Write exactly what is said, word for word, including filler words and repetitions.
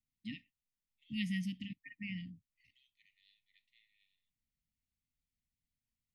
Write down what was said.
¿ya? Pues es otra enfermedad.